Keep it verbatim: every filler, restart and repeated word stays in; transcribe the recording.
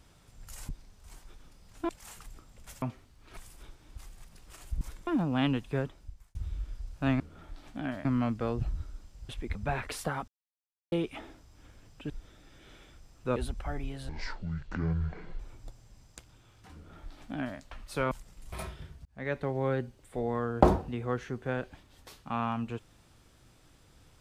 I landed good. I think. Alright, I'm gonna build. Just be a backstop. Eight. Just. There's a party is this weekend. Alright, so I got the wood for the horseshoe pit. Um, just